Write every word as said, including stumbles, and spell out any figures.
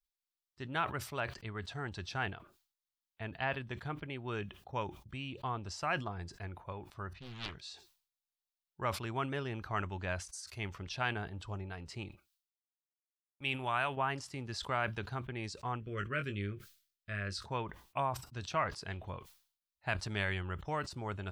did not reflect a return to China, and added the company would, quote, be on the sidelines, end quote, for a few years. Roughly one million Carnival guests came from China in twenty nineteen. Meanwhile, Weinstein described the company's onboard revenue as, quote, off the charts, end quote. Habtemariam reports more than a